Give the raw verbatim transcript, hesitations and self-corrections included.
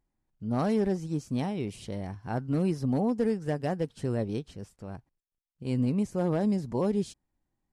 но и разъясняющая одну из мудрых загадок человечества. Иными словами, сборище